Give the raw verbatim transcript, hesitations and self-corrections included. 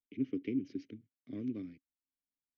Infotainment system online.